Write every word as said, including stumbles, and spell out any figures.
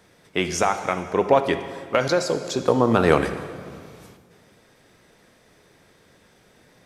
Jejich záchranu proplatit. Ve hře jsou přitom miliony.